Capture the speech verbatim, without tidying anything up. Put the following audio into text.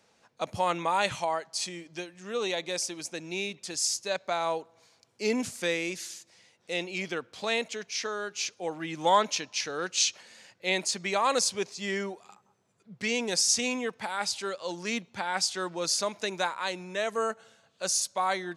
upon my heart to, the, really, I guess it was the need to step out in faith and either plant a church or relaunch a church. And to be honest with you, being a senior pastor, a lead pastor, was something that I never aspired